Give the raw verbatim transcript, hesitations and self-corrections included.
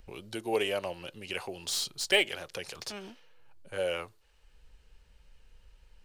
Du går igenom migrationsstegen helt enkelt. Mm. Eh,